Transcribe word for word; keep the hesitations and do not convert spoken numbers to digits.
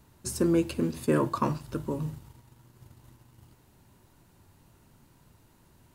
just to make him feel comfortable.